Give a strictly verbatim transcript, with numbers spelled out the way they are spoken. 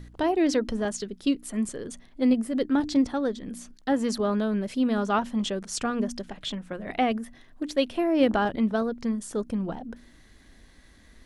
Spiders are possessed of acute senses and exhibit much intelligence. As is well known, the females often show the strongest affection for their eggs, which they carry about enveloped in a silken web.